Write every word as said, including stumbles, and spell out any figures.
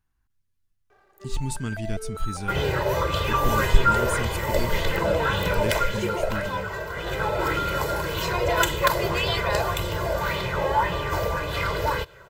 Ich muss mal wieder zum Friseur. Ich bin raus ins Gesicht und Blick in den Spiegel. Ich wollte einen Kaffee nehmen.